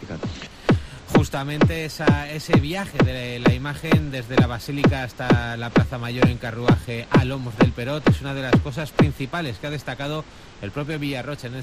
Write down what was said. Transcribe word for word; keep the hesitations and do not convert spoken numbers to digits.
Justamente esa, ese viaje de la imagen desde la Basílica hasta la Plaza Mayor en carruaje a lomos del Perot es una de las cosas principales que ha destacado el propio Villarroch en